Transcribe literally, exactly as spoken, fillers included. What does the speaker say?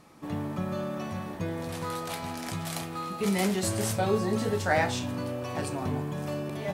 You can then just dispose into the trash as normal.